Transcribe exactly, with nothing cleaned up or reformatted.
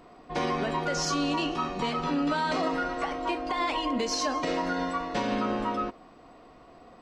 私に電話をかけたいんでしょ。